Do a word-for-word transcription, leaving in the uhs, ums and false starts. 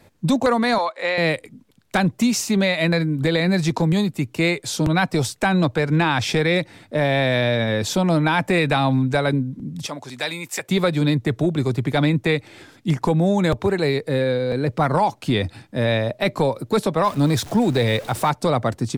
Dunque Romeo, eh, tantissime ener- delle energy community che sono nate o stanno per nascere eh, sono nate da un, dalla, diciamo così, dall'iniziativa di un ente pubblico, tipicamente il comune oppure le, eh, le parrocchie. Eh, ecco, questo però non esclude affatto la partecipazione